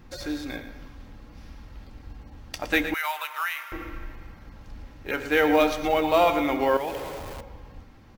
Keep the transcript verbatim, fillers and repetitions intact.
Isn't it? I think we all agree. If there was more love in the world,